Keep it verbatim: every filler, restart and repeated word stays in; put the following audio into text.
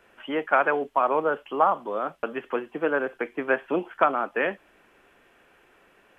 Fiecare o parolă slabă, dispozitivele respective sunt scanate